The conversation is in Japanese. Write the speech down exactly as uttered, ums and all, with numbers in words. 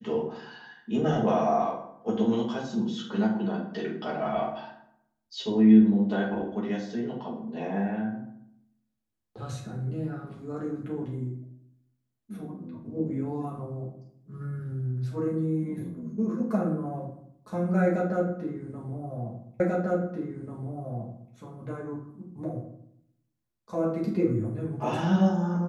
と、今は子供の数も少なくなってるから、そういう問題が起こりやすいのかもね。確かにね、あの言われる通り、うそう思ん。うよ。あの、うん、それうに夫ん。婦間の考え方っていうのも、考え方っていうのも、そのだいぶもう変わってきてるよね、昔。あ